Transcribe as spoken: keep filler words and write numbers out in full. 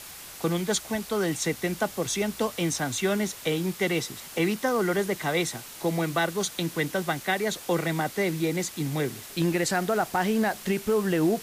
con un descuento del setenta por ciento en sanciones e intereses. Evita dolores de cabeza, como embargos en cuentas bancarias o remate de bienes inmuebles, ingresando a la página doble u doble u doble u